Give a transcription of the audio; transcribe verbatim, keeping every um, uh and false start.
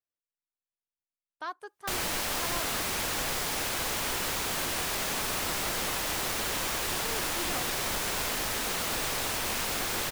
따뜻한